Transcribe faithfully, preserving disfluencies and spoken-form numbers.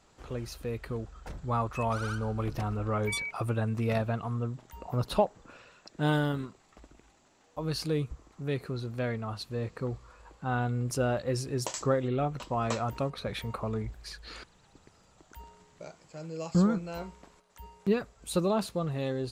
police vehicle while driving normally down the road, other than the air vent on the on the top. Um, obviously, the vehicle is a very nice vehicle, and uh, is is greatly loved by our dog section colleagues. Back and the last right. one now. Yep. So the last one here is